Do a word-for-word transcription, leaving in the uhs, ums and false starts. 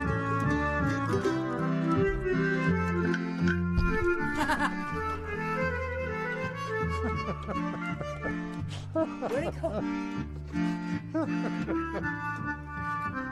Where'd he go?